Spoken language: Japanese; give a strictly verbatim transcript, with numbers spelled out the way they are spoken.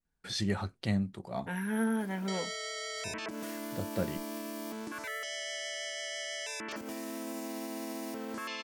不思議発見とか、ああ、なるほど。そうだったり、